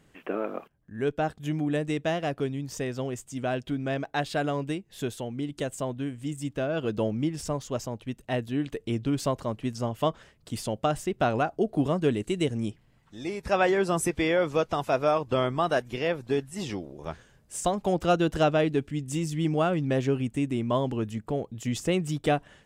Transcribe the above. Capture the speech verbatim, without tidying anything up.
visiteurs. Le parc du Moulin des Pères a connu une saison estivale tout de même achalandée. Ce sont mille quatre cent deux visiteurs, dont mille cent soixante-huit adultes et deux cent trente-huit enfants, qui sont passés par là au courant de l'été dernier. Les travailleuses en C P E votent en faveur d'un mandat de grève de dix jours. Sans contrat de travail depuis dix-huit mois, une majorité des membres du, con, du syndicat